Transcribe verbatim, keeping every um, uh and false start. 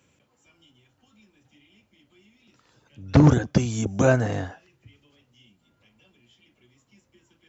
дура ты ебаная